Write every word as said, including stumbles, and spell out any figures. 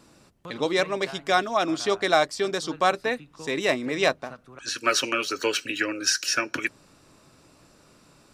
El gobierno mexicano anunció que la acción de su parte sería inmediata. Es más o menos de dos millones, quizá un poquito.